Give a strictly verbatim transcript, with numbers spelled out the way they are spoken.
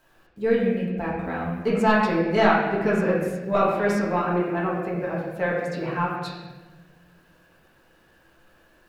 Your unique background. Exactly, yeah, because it's, well, first of all, I mean, I don't think that as a therapist you have to